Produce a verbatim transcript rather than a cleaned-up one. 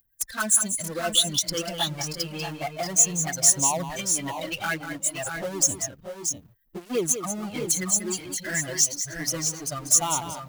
Constant interruptions taken by stating that Edison has a small opinion of any arguments that oppose him. He is only intensely in earnest in presenting his own side.